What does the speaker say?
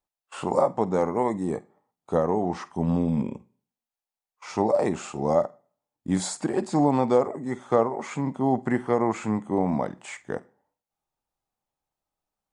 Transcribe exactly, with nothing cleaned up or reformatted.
Шла по дороге коровушка Муму. Шла и шла, и встретила на дороге хорошенького-прехорошенького мальчика.